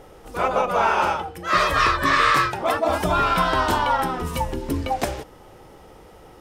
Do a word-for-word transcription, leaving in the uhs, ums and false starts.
Papapá! Papapá! Papapá!